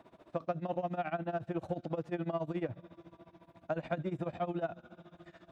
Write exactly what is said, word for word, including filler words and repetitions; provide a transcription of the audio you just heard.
فقد مر معنا في الخطبة الماضية الحديث حول